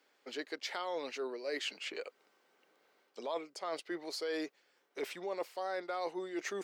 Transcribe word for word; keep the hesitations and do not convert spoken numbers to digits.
It could challenge your relationship. A lot of times people say, if you want to find out who your true